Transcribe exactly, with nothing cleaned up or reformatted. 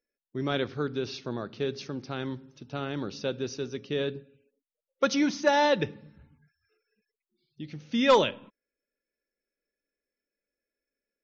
We might have heard this from our kids from time to time or said this as a kid. But you said! You can feel it.